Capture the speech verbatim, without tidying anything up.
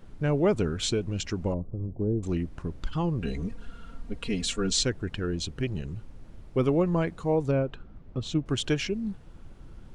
Now whether, said Mister Boffin, gravely propounding the case for his secretary's opinion, whether one might call that a superstition?